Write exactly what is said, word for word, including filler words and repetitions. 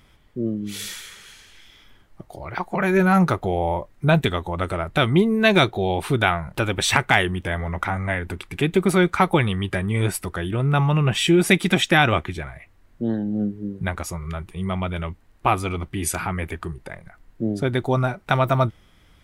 うん、これはこれでなんかこう、なんていうかこう、だから多分みんながこう普段、例えば社会みたいなものを考えるときって結局そういう過去に見たニュースとかいろんなものの集積としてあるわけじゃない。うんうんうん、なんかその、なんて今までのパズルのピースはめていくみたいな。うん、それでこうな、たまたま